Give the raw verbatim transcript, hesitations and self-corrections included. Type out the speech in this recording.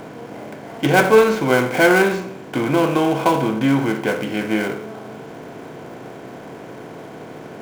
It happens when parents do not know how to deal with their behavior.